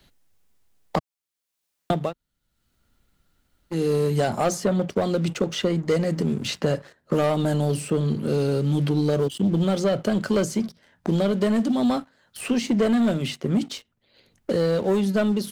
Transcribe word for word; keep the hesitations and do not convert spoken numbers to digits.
Ha, bak, e, ya Asya mutfağında birçok şey denedim. İşte ramen olsun, e, noodle'lar olsun. Bunlar zaten klasik. Bunları denedim ama sushi denememiştim hiç. E, o yüzden bir